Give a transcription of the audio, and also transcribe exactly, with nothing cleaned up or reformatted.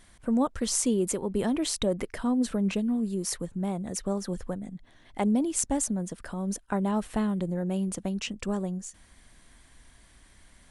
From what precedes, it will be understood that combs were in general use with men as well as with women, and many specimens of combs are now found in the remains of ancient dwellings.